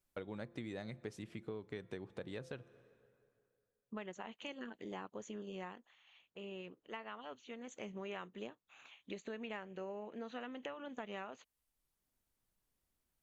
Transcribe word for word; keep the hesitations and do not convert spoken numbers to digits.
¿Alguna actividad en específico que te gustaría hacer? Bueno, sabes que la, la posibilidad, eh, la gama de opciones es muy amplia. Yo estuve mirando no solamente voluntariados,